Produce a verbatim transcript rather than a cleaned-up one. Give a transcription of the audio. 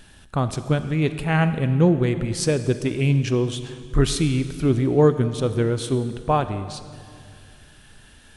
Consequently, it can in no way be said that the angels perceive through the organs of their assumed bodies.